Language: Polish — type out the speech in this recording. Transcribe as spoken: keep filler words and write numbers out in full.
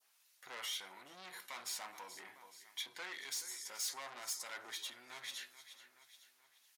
Proszę, niech pan sam powie, czy to jest ta sławna stara gościnność?